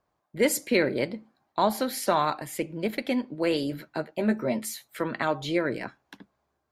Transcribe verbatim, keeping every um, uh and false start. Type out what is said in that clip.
This period also saw a significant wave of immigrants from Algeria.